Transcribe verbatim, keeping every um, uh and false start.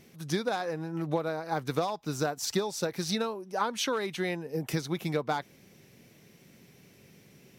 to do that, and what I, I've developed is that skill set. Because, you know, I'm sure Adrian, because we can go back